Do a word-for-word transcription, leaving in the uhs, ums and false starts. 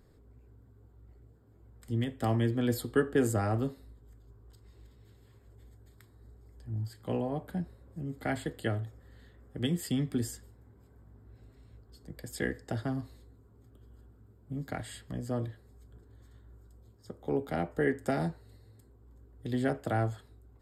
De metal mesmo, ele é super pesado. Então, você coloca e encaixa aqui, olha. É bem simples. Você tem que acertar. Encaixa, mas olha. Só colocar, apertar, ele já trava.